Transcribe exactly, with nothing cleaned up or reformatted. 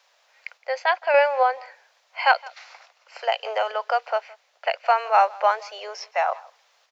The South Korean won held flat in the local platform while bonds yields fell.